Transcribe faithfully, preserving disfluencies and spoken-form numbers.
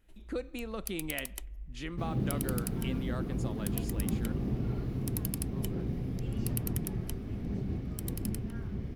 could be looking at Jim Bob Duggar in the Arkansas legislature.